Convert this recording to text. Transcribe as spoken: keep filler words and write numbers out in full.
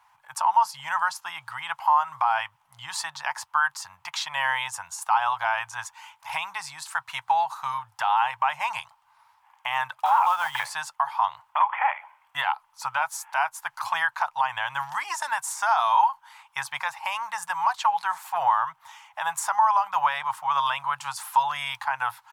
It's almost universally agreed upon by usage experts and dictionaries and style guides as hanged is used for people who die by hanging. And all uh, other okay. uses are hung. Okay. Yeah, so that's that's the clear-cut line there. And the reason it's so is because hanged is the much older form, and then somewhere along the way, before the language was fully kind of